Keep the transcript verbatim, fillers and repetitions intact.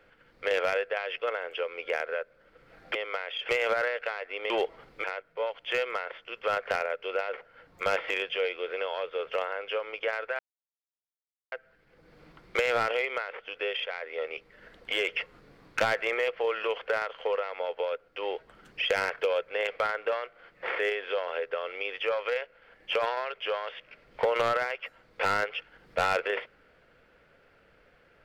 محور دشگان انجام می‌گردد. به مش محور قدیمی دو مدباغچه مسدود و تردد از مسیر جایگزین آزادراه انجام می‌گردد. محورهای مسدود شریانی: یک قدیمه فلدختر خرم آباد، دو شهداد نهبندان، سه زاهدان میرجاوه، چهار جاسک کنارک، پنج بردست